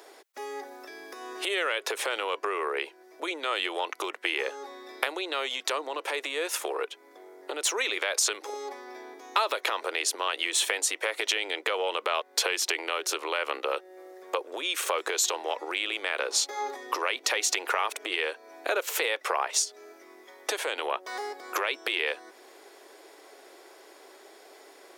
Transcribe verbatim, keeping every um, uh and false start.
Here at Te Whenua Brewery, we know you want good beer, and we know you don't want to pay the earth for it. And it's really that simple. Other companies might use fancy packaging and go on about tasting notes of lavender, but we focused on what really matters. Great tasting craft beer at a fair price. Te Whenua, great beer